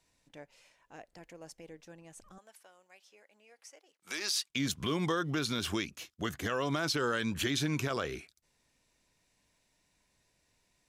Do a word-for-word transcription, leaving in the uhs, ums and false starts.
Uh, Doctor Lustbader joining us on the phone right here in New York City. This is Bloomberg Business Week with Carol Massar and Jason Kelly.